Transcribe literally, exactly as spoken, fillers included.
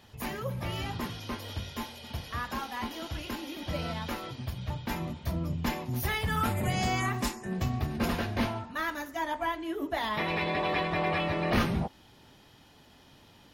Mama's got a brand new bag.